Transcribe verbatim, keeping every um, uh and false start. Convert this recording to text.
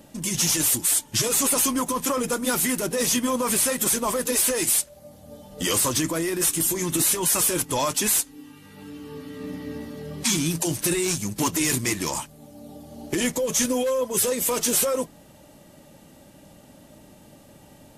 Guide Jesus. Jesus assumiu o controle da minha vida desde mil novecentos e noventa e seis. E eu só digo a eles que fui um dos seus sacerdotes e encontrei um poder melhor. E continuamos a enfatizar o